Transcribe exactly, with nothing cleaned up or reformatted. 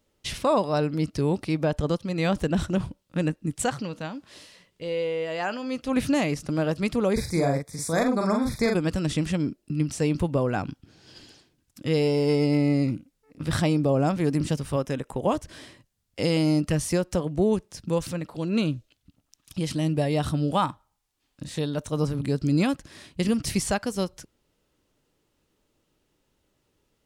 שפור על מיטו, כי בהטרדות מיניות אנחנו ניצחנו אותם, היה לנו מיטו לפני, זאת אומרת, מיטו לא הפתיע את ישראל, הוא גם לא מפתיע באמת אנשים שנמצאים פה בעולם, וחיים בעולם, ויודעים שהתופעות האלה קורות. תעשיות תרבות באופן עקרוני, יש להן בעיה חמורה של הטרדות ופגיעות מיניות, יש גם תפיסה כזאת,